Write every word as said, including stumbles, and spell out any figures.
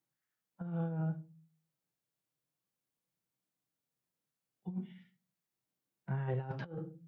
เอออุ๊ยตายแล้วเธอ